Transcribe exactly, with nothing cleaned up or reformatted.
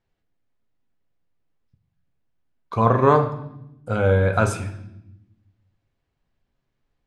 قارة آه، آسيا.